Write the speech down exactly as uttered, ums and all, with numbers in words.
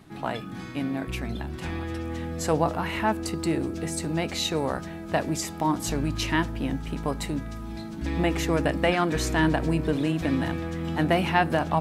play in nurturing that talent. So what I have to do is to make sure that we sponsor, we champion people, to make sure that they understand that we believe in them and they have that opportunity.